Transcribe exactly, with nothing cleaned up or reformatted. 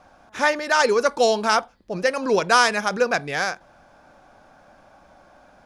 ให้ไม่ได้หรือว่าจะโกงครับผมแจ้งตำรวจได้นะครับเรื่องแบบเนี้ย